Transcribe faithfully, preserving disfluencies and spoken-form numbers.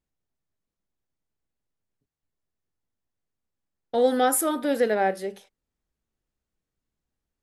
Olmazsa onu da özele verecek.